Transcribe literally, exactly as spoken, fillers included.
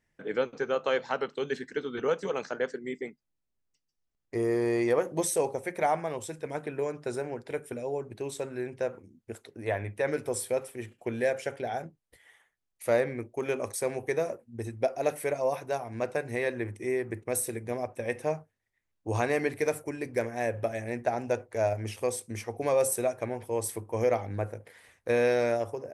الايفنت ده طيب حابب تقول لي فكرته دلوقتي ولا نخليها في الميتنج؟ إيه يا بس- بص، هو كفكره عامه انا وصلت معاك، اللي هو انت زي ما قلت لك في الاول بتوصل ان انت بخت... يعني بتعمل تصفيات في الكليه بشكل عام، فاهم، من كل الاقسام وكده، بتتبقى لك فرقه واحده عامه هي اللي بت ايه بتمثل الجامعه بتاعتها. وهنعمل كده في كل الجامعات بقى، يعني انت عندك آه، مش خاص، مش حكومه بس، لا كمان خاص في القاهره عامه. آه، خد